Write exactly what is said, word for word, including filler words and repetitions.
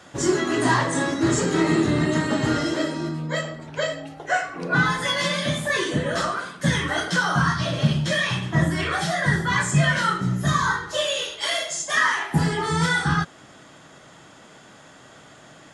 Malzemeleri sayıyorum. Tırmık, kova, elektrek. Hazır mısınız? Başlıyorum. Son, iki, üç, dört. Tırmığı al.